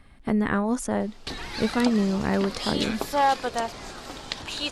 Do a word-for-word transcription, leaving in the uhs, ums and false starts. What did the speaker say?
And the owl said, "If I knew, I would tell you." Pizza, but that's pizza.